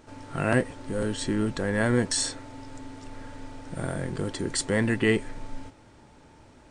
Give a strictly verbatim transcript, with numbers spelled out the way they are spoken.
Alright, go to Dynamics, uh, and go to Expander Gate.